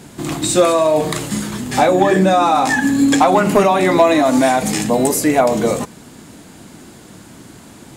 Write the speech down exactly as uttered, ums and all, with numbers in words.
So I wouldn't uh, I wouldn't put all your money on Matthew, but we'll see how it goes.